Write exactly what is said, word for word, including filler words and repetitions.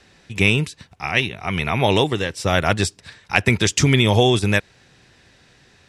games. I I mean, I'm all over that side. I just I think there's too many holes in that